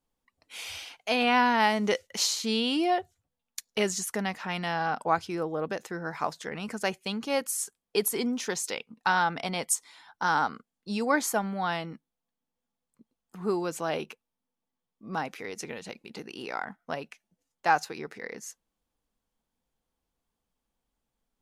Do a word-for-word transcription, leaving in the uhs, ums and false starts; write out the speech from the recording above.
And she is just going to kind of walk you a little bit through her health journey, because I think it's it's interesting. Um, and it's um, you were someone who was like, my periods are going to take me to the E R. Like, that's what your periods.